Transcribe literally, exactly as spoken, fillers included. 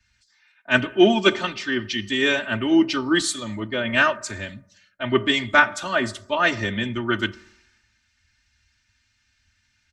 And all the country of Judea and all Jerusalem were going out to him and were being baptized by him in the river.